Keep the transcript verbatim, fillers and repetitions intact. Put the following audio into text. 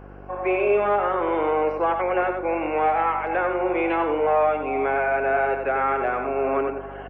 وأنصح لكم وأعلم من الله ما لا تعلمون